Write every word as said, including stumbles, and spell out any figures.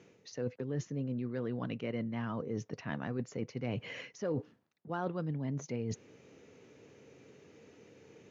So if you're listening and you really want to get in, now is the time. I would say today. So Wild Women Wednesdays